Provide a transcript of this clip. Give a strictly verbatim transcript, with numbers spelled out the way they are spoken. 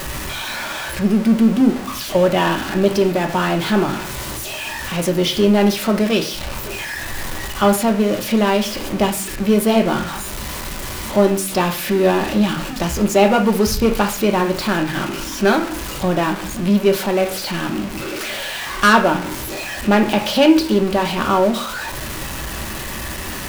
du, du, du, du, oder mit dem verbalen Hammer. Also wir stehen da nicht vor Gericht. Außer wir vielleicht, dass wir selber uns dafür, ja, dass uns selber bewusst wird, was wir da getan haben, ne? Oder wie wir verletzt haben. Aber man erkennt eben daher auch,